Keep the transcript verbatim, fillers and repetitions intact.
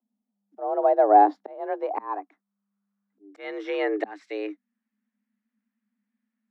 Throwing away the rest, they entered the attic. Dingy and dusty,